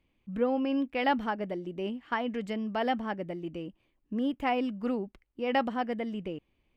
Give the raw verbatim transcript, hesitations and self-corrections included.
Bromine ಕೆಳಭಾಗದಲ್ಲಿದೆ, hydrogen ಬಲಭಾಗದಲ್ಲಿದೆ, methyl group ಎಡಭಾಗದಲ್ಲಿದೆ.